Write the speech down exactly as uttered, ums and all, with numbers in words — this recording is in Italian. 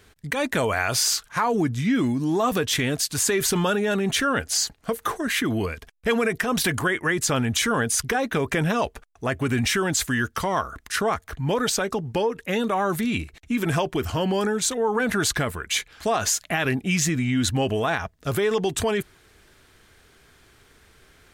Geico asks, how would you love a chance to save some money on insurance? Of course you would. And when it comes to great rates on insurance, Geico can help. Like with insurance for your car, truck, motorcycle, boat, and R V. Even help with homeowners or renters coverage. Plus, add an easy-to-use mobile app, available twenty